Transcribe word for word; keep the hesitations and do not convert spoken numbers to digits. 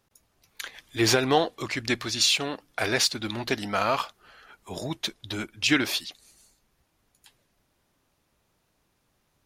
Les Allemands occupent des positions à l'est de Montélimar, route de Dieulefit.